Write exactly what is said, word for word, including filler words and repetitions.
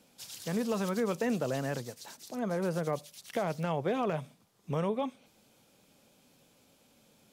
ja nüüd laseme kõigepealt endale energiat. Paneme ühesõnaga käed näo peale, mõnuga.